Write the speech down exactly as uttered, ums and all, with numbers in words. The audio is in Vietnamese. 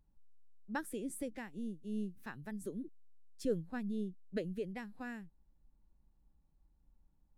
Bác sĩ xê ca i i Phạm Văn Dũng, trưởng khoa nhi, Bệnh viện Đa khoa